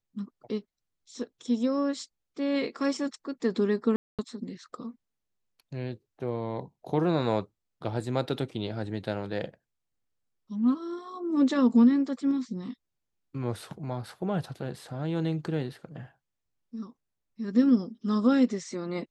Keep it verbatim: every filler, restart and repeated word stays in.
なんか、え、す起業して、会社作ってどれくらい経つんですか？えーっと、コロナのが始まった時に始めたので、ああ、もうじゃあごねん経ちますね。もうそ、まあそこまで経たないさん、よねんくらいですかね。いや、いやでも長いですよね。